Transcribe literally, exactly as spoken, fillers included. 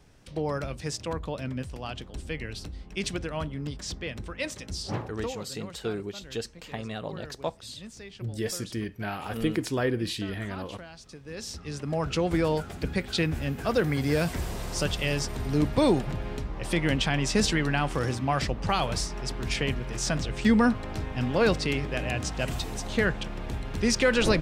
board of historical and mythological figures, each with their own unique spin. For instance, Original Sin two, which just came out on Xbox. Yes, it did. Nah, I mm. think it's later this year. Hang on. Contrast to this is the more jovial depiction in other media, such as Lu Bu, a figure in Chinese history renowned for his martial prowess, is portrayed with a sense of humor and loyalty that adds depth to his character. These characters like